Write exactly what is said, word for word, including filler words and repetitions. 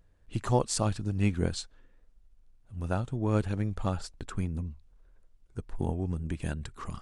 he caught sight of the negress, and without a word having passed between them, the poor woman began to cry.